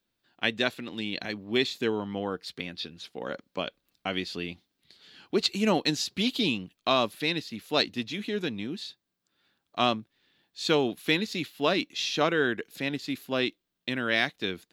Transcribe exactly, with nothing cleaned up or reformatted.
I definitely, I wish there were more expansions for it, but obviously, which, you know, and speaking of Fantasy Flight, did you hear the news? Um, so Fantasy Flight shuttered Fantasy Flight Interactive